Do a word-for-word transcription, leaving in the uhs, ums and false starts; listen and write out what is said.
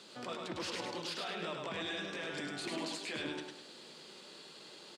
Über Stock und Stein, dabei lernt er den Tod kennen.